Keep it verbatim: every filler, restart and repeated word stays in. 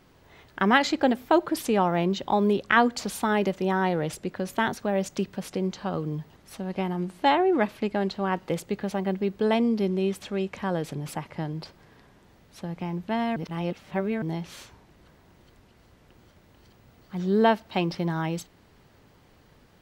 I'm actually going to focus the orange on the outer side of the iris because that's where it's deepest in tone. So again, I'm very roughly going to add this because I'm going to be blending these three colours in a second. So again, very, very on this. I love painting eyes.